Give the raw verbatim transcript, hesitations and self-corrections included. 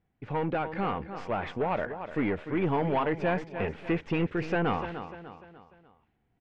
home.com slash water for your free home water test and fifteen percent off.